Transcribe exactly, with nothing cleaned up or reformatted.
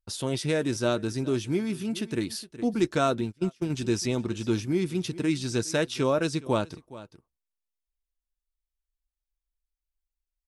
ações realizadas em dois mil e vinte e três, publicado em vinte e um de dezembro de dois mil e vinte e três, dezessete horas e quatro.